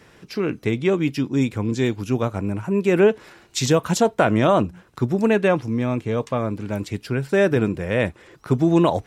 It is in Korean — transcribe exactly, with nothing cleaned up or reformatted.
출 대기업 위주의 경제 구조가 갖는 한계를 지적하셨다면 그 부분에 대한 분명한 개혁 방안들을 난 제출했어야 되는데 그 부분은 없